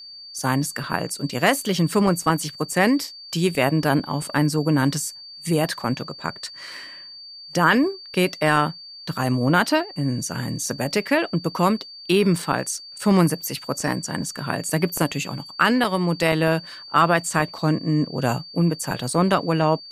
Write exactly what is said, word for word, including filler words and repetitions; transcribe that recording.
seines Gehalts. Und die restlichen fünfundzwanzig Prozent, die werden dann auf ein sogenanntes Wertkonto gepackt. Dann geht er drei Monate in sein Sabbatical und bekommt ebenfalls fünfundsiebzig Prozent seines Gehalts. Da gibt es natürlich auch noch andere Modelle, Arbeitszeitkonten oder unbezahlter Sonderurlaub.